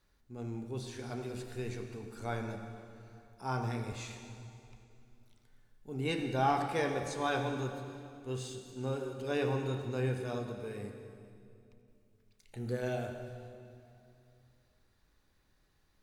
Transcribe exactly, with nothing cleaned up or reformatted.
mit dem russischen Angriffskrieg auf die Ukraine anhängig. Und jeden Tag kämen zweihundert bis dreihundert neue Fälle dabei. In der